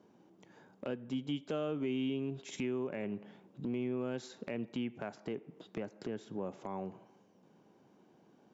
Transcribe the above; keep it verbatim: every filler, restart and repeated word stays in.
A digital weighing scale and numerous empty plastic baskets were found.